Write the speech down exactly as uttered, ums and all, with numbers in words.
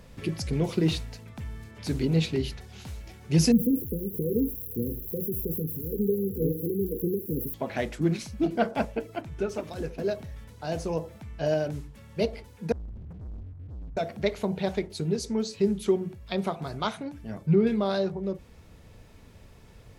Gibt es genug Licht? Zu wenig Licht? Wir sind sichtbar, das ist das Entscheidende. Sichtbarkeit tun. Das auf alle Fälle. Also ähm, weg, weg vom Perfektionismus hin zum einfach mal machen. Ja. Null mal hundert